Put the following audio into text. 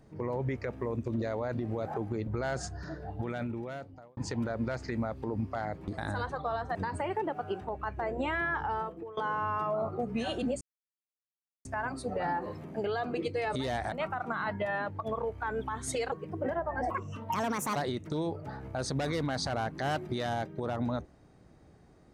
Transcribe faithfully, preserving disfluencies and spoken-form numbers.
Pulau Ubi ke Peluntung Jawa dibuat Tugu Iblas bulan dua tahun seribu sembilan ratus lima puluh empat. Nah. Salah satu alasan. Nah, saya kan dapat info katanya uh, Pulau Ubi ini sekarang sudah tenggelam begitu ya, Mas? Iya. Ini karena ada pengerukan pasir, itu benar atau nggak sih? Kalau masalah itu sebagai masyarakat ya kurang mengetahui